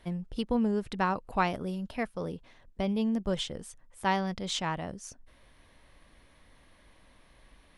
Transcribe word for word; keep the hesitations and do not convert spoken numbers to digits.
and people moved about quietly and carefully, bending the bushes, silent as shadows.